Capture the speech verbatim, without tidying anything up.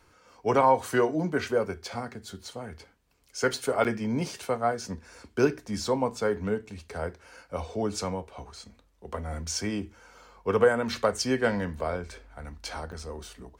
Oder auch für unbeschwerte Tage zu zweit. Selbst für alle, die nicht verreisen, birgt die Sommerzeit Möglichkeit erholsamer Pausen. Ob an einem See oder bei einem Spaziergang im Wald, einem Tagesausflug